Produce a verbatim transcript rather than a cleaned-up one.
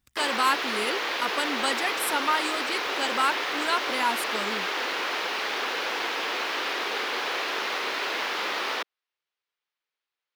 करबाक लेल अपन बजट समायोजित करबाक पूरा प्रयास करू।